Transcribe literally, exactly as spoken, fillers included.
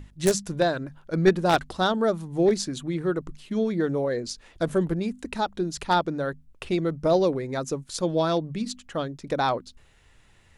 Just then, amid that clamor of voices, we heard a peculiar noise, and from beneath the captain's cabin there came a bellowing as of some wild beast trying to get out.